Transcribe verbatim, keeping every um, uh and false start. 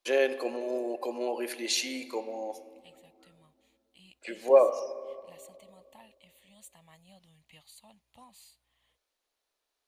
gêne, comment, comment on réfléchit, comment... Exactement. Et Tu je vois. pense la santé mentale influence la manière dont une personne pense.